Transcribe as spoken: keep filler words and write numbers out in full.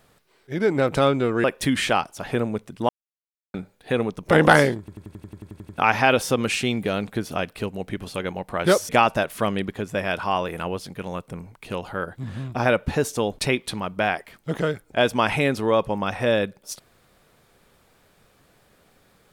He didn't have time to read. Like two shots. I hit him with the line, hit him with the bullets. Bang, bang. I had a submachine gun because I'd killed more people, so I got more prizes. Yep. Got that from me because they had Holly, and I wasn't going to let them kill her. Mm-hmm. I had a pistol taped to my back. Okay. As my hands were up on my head.